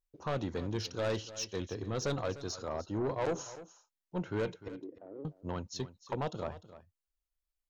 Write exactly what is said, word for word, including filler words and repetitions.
Opa die Wände streicht, stellt er immer sein altes Radio auf und hört N D R neunzig Komma drei.